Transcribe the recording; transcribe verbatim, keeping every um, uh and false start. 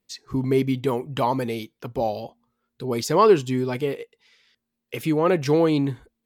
who maybe don't dominate the ball the way some others do. Like it, if you want to join